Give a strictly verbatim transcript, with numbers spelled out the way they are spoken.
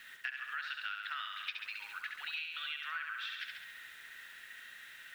at progressive dot com to join the over twenty-eight million drivers